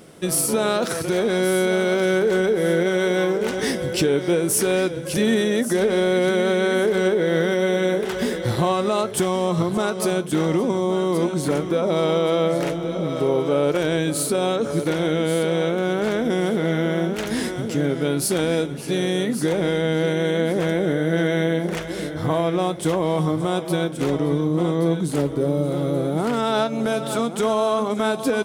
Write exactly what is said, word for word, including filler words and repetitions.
سخته که بصدیقه حالا تهمت دروغ زدن باورش سخته که بصدیقه حالا تهمت دروغ زدن به تو تهمت